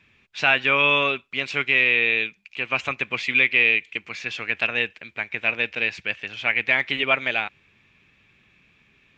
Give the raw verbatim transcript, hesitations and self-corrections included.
O sea, yo pienso que, que es bastante posible que, que, pues eso, que tarde, en plan, que tarde tres veces. O sea, que tenga que llevármela